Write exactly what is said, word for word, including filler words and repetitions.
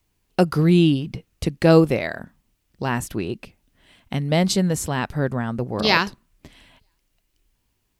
agreed to go there last week and mentioned the slap heard around the world. Yeah.